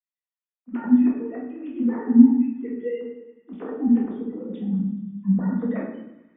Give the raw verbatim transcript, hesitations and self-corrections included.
মানুষের প্রোডাক্টিভিটি বাড়ানোর ক্ষেত্রে জল সংরক্ষিত জন্য বাথটাব